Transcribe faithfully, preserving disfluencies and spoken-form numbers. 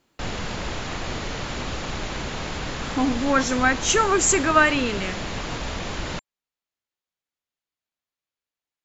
О боже мой, о чем вы все говорили?